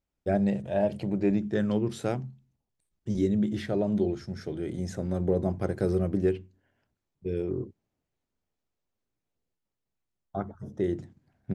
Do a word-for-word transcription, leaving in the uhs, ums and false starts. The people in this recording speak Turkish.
Yani eğer ki bu dediklerin olursa yeni bir iş alanı da oluşmuş oluyor. İnsanlar buradan para kazanabilir. Ee, Aktif değil.